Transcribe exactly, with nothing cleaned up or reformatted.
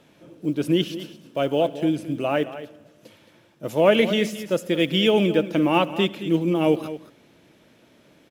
und es nicht bei Worthülsen bleibt. Erfreulich ist, dass die Regierung in der Thematik nun auch